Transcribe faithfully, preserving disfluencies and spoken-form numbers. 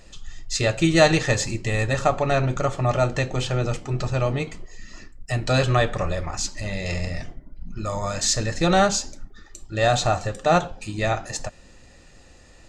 Si aquí ya eliges y te deja poner micrófono Realtek U S B dos punto cero mic, entonces no hay problemas. Eh, lo seleccionas, le das a aceptar y ya está.